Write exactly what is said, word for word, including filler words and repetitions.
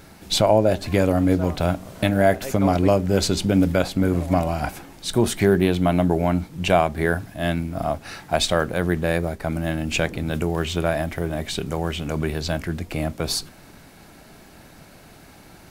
So all that together, I'm able to interact with them. I love this. It's been the best move of my life. School security is my number one job here, and uh, I start every day by coming in and checking the doors that I enter and exit doors, and nobody has entered the campus.